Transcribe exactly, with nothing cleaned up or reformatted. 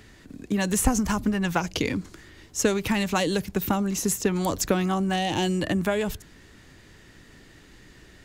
You know, this hasn't happened in a vacuum. So we kind of like look at the family system, what's going on there, and, and very often